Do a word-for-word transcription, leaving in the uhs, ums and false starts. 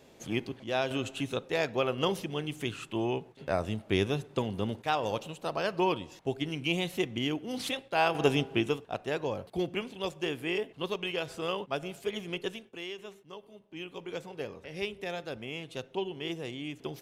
E a justiça até agora não se manifestou. As empresas estão dando um calote nos trabalhadores, porque ninguém recebeu um centavo das empresas até agora. Cumprimos o nosso dever, nossa obrigação, mas infelizmente as empresas não cumpriram com a obrigação delas. Reiteradamente, a todo mês aí, estão